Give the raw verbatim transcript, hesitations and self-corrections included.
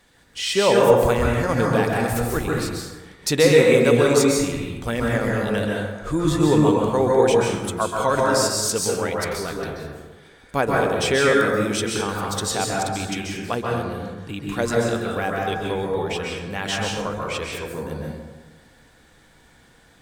show for Planned Parenthood back in the forties. Today, the N double A C P, Planned Parenthood, and a who's who among pro-abortion groups are part of this civil rights collective. By the way, the chair of the leadership conference just happens to be Judith Lightman, the president of the Rapidly Pro-Abortion National Partnership for Women.